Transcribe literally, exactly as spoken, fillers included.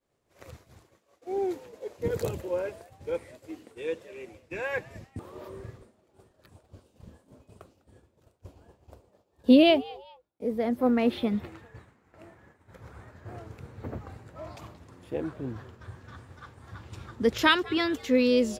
Okay, my boys. Look, you see the dirt already. Dirt! Here is the information. Champion. The champion tree is